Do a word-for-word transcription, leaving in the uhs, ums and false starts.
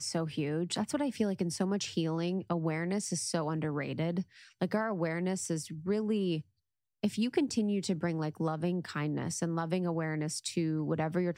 so huge. That's what I feel like in so much healing. Awareness is so underrated. Like our awareness is really, if you continue to bring like loving kindness and loving awareness to whatever you're